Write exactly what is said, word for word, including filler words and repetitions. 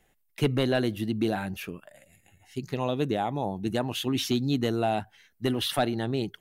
che bella legge di bilancio. Eh, finché non la vediamo, vediamo solo i segni della, dello sfarinamento.